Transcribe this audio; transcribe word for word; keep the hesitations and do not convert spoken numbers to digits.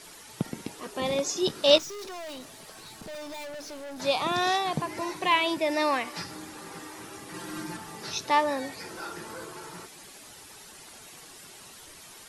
Aparece esses dois. Então aí vocês vão dizer, ah, é pra comprar ainda, não é? Instalando.